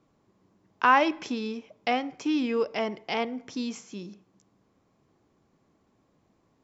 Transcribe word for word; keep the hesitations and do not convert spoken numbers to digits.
I P N T U and N P C